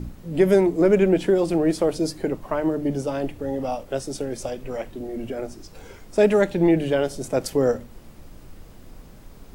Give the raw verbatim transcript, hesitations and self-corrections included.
Given limited materials and resources, could a primer be designed to bring about necessary site-directed mutagenesis? Site-directed mutagenesis, that's where